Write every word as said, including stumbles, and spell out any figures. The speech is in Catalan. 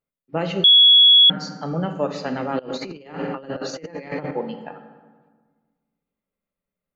Va ajudar els romans amb una força naval auxiliar a la Tercera Guerra Púnica.